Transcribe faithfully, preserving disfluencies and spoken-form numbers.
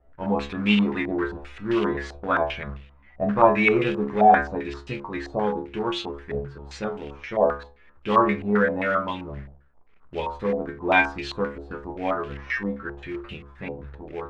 Almost immediately there was a furious splashing, and by the aid of the glass I distinctly saw the dorsal fins of several sharks darting here and there among them, whilst over the glassy surface of the water a shriek or two came faintly toward